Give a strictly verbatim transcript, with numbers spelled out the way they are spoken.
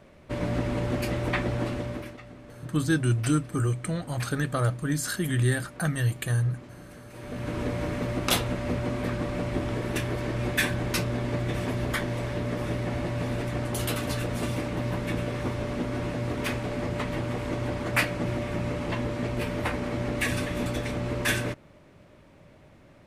Composé de deux pelotons entraînés par la police régulière américaine.